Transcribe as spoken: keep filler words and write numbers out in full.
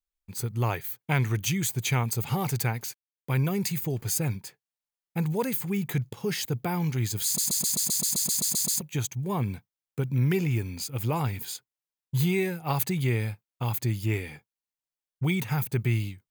at life and reduce the chance of heart attacks by ninety-four percent. And what if we could push the boundaries of not just one, but millions of lives, year after year after year? We'd have to be